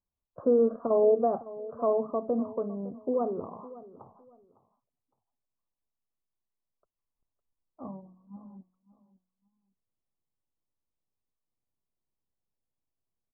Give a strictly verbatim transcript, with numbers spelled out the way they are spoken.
คือเขาแบบเขาเขาเป็นคนอ้วนเหรออ๋อ